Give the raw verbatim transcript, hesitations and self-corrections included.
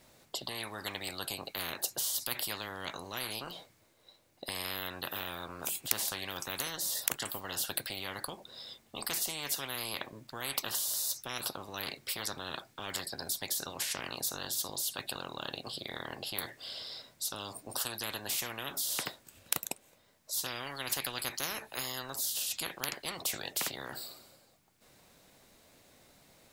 Today we're going to be looking at specular lighting, and um, just so you know what that is, we'll jump over to this Wikipedia article. You can see it's when a bright a spat of light appears on an object and it makes it a little shiny, so there's a little specular lighting here and here. So I'll include that in the show notes. So we're going to take a look at that, and let's get right into it here.